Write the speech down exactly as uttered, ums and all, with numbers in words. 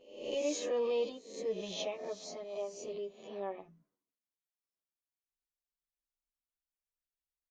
It is related to the Jacobson density theorem.